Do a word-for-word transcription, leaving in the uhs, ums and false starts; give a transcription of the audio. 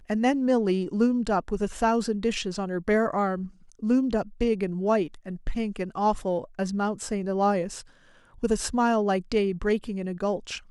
And then Milly loomed up with a thousand dishes on her bare arm, loomed up big and white and pink and awful as Mount Saint Elias, with a smile like day breaking in a gulch.